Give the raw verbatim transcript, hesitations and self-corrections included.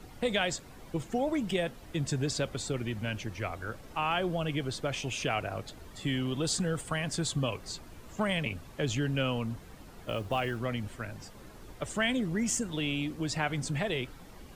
Hey guys, before we get into this episode of The Adventure Jogger, I want to give a special shout out to listener Francis Motes, Franny, as you're known uh, by your running friends. Uh, Franny recently was having some headache